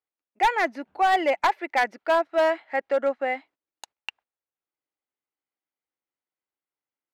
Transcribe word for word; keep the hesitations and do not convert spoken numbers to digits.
Ghana dukɔa le Afrika dukɔa ƒe ɣetoɖoƒe.